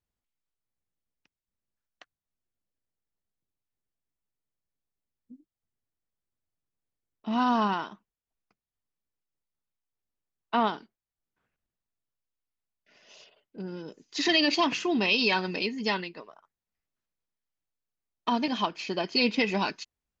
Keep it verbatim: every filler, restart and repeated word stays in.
啊，嗯嗯，就是那个像树莓一样的梅子酱那个吗？啊，那个好吃的，这个确实好吃。